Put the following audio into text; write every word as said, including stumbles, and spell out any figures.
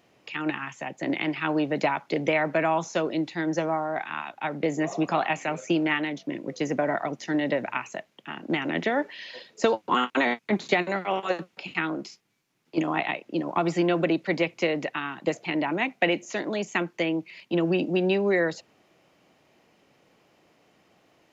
account assets and, and how we've adapted there, but also in terms of our uh, our business we call S L C management, which is about our alternative asset uh, manager. So on our general account, you know, I, I you know, obviously nobody predicted uh, this pandemic, but it's certainly something, you know, we, we knew we were